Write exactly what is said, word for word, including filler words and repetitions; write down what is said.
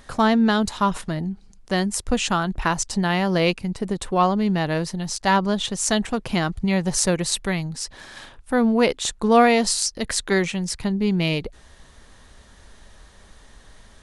Climb Mount Hoffman, thence push on past Tenaya Lake into the Tuolumne Meadows and establish a central camp near the Soda Springs, from which glorious excursions can be made.